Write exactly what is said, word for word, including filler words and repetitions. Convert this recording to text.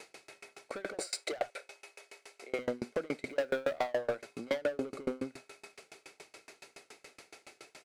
critical step in putting together our Nano Lagoon